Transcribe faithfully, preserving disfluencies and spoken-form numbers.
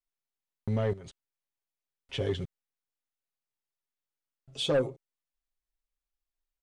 moments chosen. So